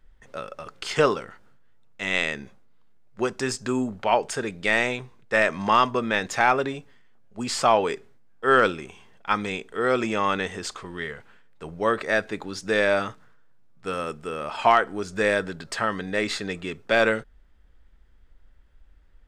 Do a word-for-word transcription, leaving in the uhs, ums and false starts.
a, a killer. And what this dude brought to the game, that Mamba mentality, we saw it early. I mean, early on in his career. The work ethic was there. The, the heart was there. The determination to get better.